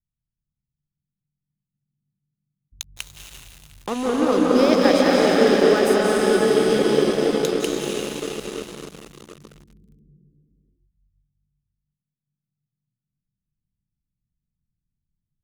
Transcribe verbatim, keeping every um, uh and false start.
Ọmọ náà gbé àṣàrò olóyin wá sí ilé-ìwé.